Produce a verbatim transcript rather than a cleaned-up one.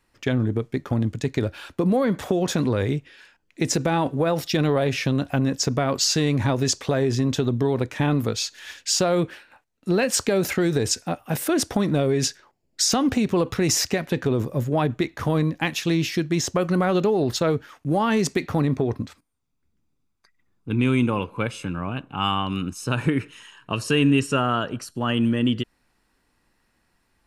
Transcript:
generally, but Bitcoin in particular. But more importantly, it's about wealth generation, and it's about seeing how this plays into the broader canvas. So let's go through this. Uh, my first point, though, is some people are pretty skeptical of, of why Bitcoin actually should be spoken about at all. So why is Bitcoin important? The million dollar question, right? Um, so I've seen this uh, explained many different